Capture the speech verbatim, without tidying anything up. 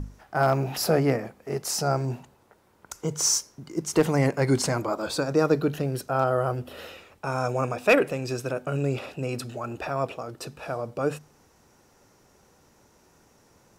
Um, so yeah, it's um, it's it's definitely a, a good soundbar though. So the other good things are um, uh, one of my favourite things is that it only needs one power plug to power both.